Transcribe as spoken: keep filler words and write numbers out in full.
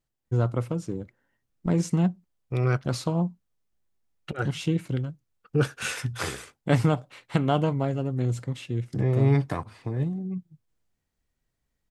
dá pra fazer. Mas, né, Não é? é só um É. chifre, né? É, na- é nada mais, nada menos que um chifre. Então, Então, é